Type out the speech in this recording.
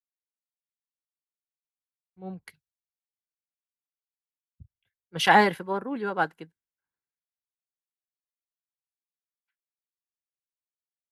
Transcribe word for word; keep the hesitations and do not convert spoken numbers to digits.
ممكن. مش عارف، يبقى ورّوا لي بقى بعد كده.